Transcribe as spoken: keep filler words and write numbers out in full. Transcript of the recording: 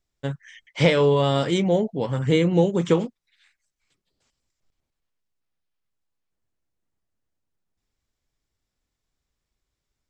theo ờ, ý muốn của ý muốn của chúng.